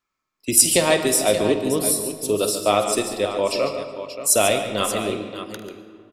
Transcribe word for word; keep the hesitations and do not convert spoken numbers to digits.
Die Sicherheit des Algorithmus, so das Fazit der Forscher, sei nahe Null.